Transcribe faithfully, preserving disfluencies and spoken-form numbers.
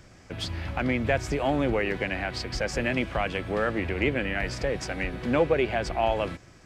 I mean, that's the only way you're going to have success in any project, wherever you do it, even in the United States. I mean, nobody has all of